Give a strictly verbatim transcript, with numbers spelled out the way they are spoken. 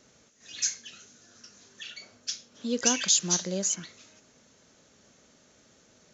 яга кошмар леса